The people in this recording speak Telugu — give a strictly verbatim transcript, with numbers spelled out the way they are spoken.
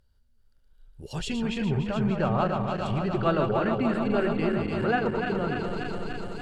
వాషింగ్ మెషిన్ మోటార్ మీద జీవితకాల వారంటీ ఇస్తున్నారంటే నమ్మలేకపోతున్నాను.